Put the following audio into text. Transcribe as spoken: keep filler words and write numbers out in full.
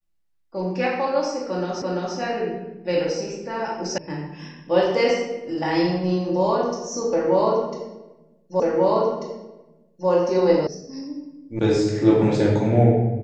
¿Con qué apodo se conoce, conoce al velocista Usain Bolt? Lightning Bolt, Super Bolt, Super Bolt, Voltio Veloz. Pues lo conocían como